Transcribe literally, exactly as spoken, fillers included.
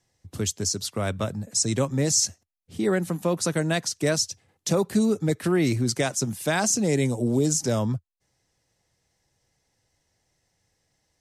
push the subscribe button so you don't miss hearing from folks like our next guest, Toku McCree, who's got some fascinating wisdom